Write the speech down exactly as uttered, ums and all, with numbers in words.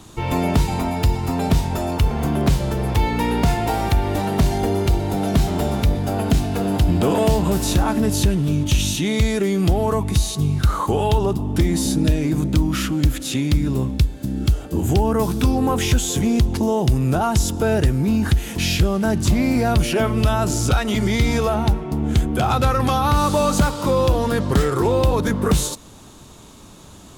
Довго тягнеться ніч, сірий морок і сніг, холод тисне і в душу, і в тіло. Ворог думав, що світло у нас переміг, що надія вже в нас заніміла. Та дарма, бо закони природи прості.